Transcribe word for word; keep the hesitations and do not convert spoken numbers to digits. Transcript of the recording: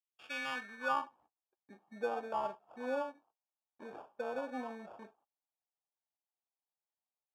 Sinergia de l'Arxiu Històric Municipal.